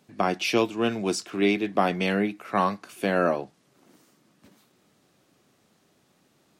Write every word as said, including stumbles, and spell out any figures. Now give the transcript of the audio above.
by Children was created by Mary Cronk Farrell.